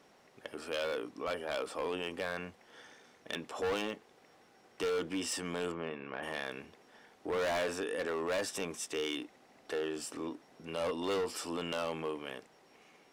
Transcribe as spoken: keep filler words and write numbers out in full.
if I, like I was holding a gun and pulling it, there would be some movement in my hand. Whereas at a resting state, there's no little to no movement.